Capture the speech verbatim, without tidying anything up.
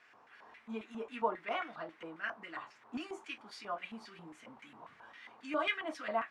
Y, y, y volvemos al tema de las instituciones y sus incentivos. Y hoy en Venezuela